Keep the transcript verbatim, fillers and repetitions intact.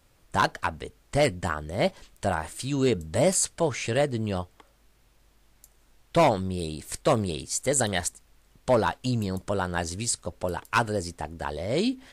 tak aby te dane trafiły bezpośrednio to mie- w to miejsce, zamiast pola imię, pola nazwisko, pola adres i tak dalej,